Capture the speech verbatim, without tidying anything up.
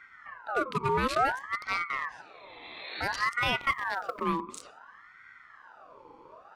Taking the measurements of the plant. Let's stay ahead of the movement.